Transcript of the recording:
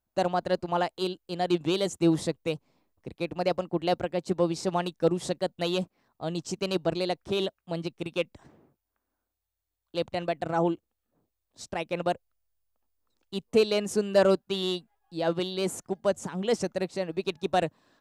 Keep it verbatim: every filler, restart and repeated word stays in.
तर मात्र तुम्हाला येणारी वेळच देऊ शकते. क्रिकेटमध्ये आपण कुठल्या प्रकारची भविष्यवाणी करू शकत नाहीये. अनिश्चिततेने भरलेला खेळ म्हणजे cricket. Left hand batter Rahul strike हँडवर. इथे लेन सुंदर होती. यावेळेस खूपच चांगलं क्षेत्ररक्षण. Wicket keeper